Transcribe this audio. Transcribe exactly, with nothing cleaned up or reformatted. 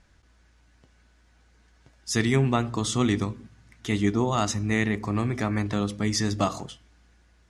Sería un banco sólido, que ayudó a ascender económicamente a los Países Bajos.